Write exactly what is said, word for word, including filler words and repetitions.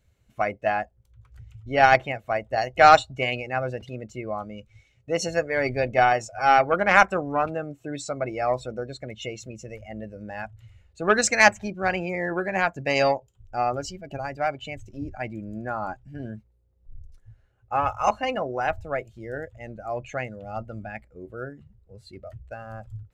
fight that. Yeah, I can't fight that. Gosh dang it. Now there's a team of two on me. This isn't very good, guys. Uh, we're going to have to run them through somebody else, or they're just going to chase me to the end of the map. So we're just going to have to keep running here. We're going to have to bail. Uh, let's see if I can. I, do I have a chance to eat? I do not. Hmm. Uh, I'll hang a left right here, and I'll try and rob them back over. We'll see about that.